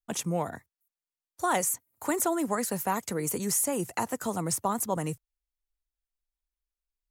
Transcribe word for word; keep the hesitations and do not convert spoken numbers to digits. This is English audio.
much more. Plus, Quince only works with factories that use safe, ethical, and responsible manufacturing.